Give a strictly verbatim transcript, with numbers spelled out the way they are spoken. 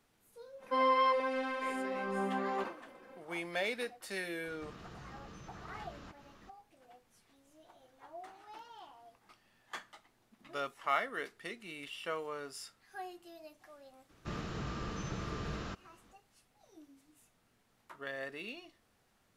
We made it to... the Pirate Piggy show us... How are you doing it going past the trees? Ready?